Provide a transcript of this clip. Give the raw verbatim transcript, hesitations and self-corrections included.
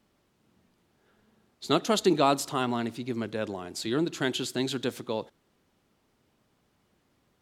It's not trusting God's timeline if you give him a deadline. So you're in the trenches, things are difficult.